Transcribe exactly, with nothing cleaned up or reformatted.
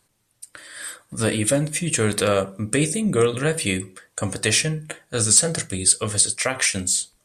The event featured a "Bathing Girl Revue" competition as the centerpiece of its attractions.